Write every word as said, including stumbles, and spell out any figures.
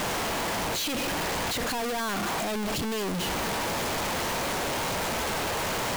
Chip, Chakaya, and Kinay.